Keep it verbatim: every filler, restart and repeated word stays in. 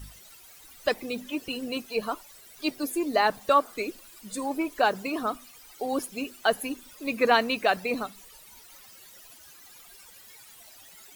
ਤਕਨੀਕੀ ਟੀਮ ਨੇ ਕਿਹਾ ਕਿ ਤੁਸੀਂ ਲੈਪਟਾਪ 'ਤੇ ਜੋ ਵੀ ਕਰਦੇ ਹਾਂ ਉਸ ਦੀ ਅਸੀਂ ਨਿਗਰਾਨੀ ਕਰਦੇ ਹਾਂ।